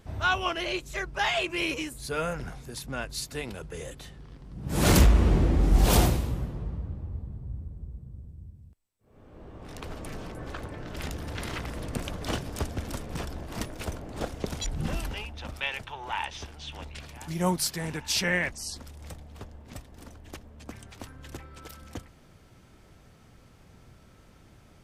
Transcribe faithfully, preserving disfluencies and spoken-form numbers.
I want to eat your babies! Son, this might sting a bit. Who needs a medical license when you got... We don't stand a chance.